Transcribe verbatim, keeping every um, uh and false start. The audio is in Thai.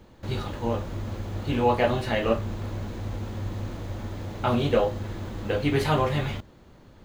พี่ขอโทษพี่รู้ว่าแกต้องใช้รถเอางี้เดี๋ยวเดี๋ยวพี่ไปเช่ารถให้ไหม